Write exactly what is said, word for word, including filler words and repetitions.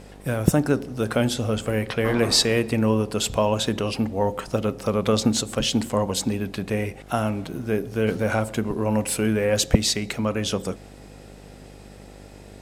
Yeah, I think that the Council has very clearly said, you know, that this policy doesn't work, that it, that it isn't sufficient for what's needed today, and they, they, they have to run it through the S P C committees of the